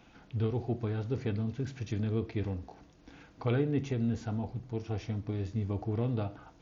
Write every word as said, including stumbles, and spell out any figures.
do ruchu pojazdów jadących z przeciwnego kierunku. Kolejny ciemny samochód porusza się po jezdni wokół ronda,